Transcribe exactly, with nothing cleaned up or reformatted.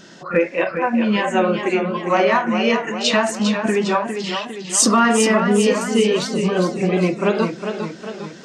Меня зовут Ирина Глоян, и этот час мы проведем с вами вместе, и чтобы мы провели продукт.